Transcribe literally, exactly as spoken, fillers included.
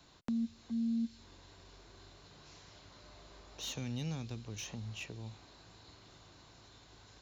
все не надо больше ничего.